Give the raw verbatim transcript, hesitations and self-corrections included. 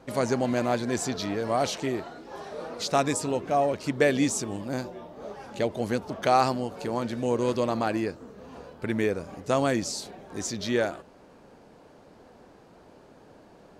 Fazer uma homenagem nesse dia. Eu acho que estar nesse local aqui belíssimo, né? Que é o Convento do Carmo, que é onde morou Dona Maria I. Então é isso. Esse dia